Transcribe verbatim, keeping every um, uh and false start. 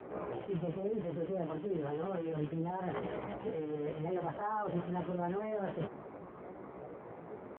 Y se te dice, se queda por ti, ¿no? Y al final, eh, el año pasado se hizo una curva nueva, se...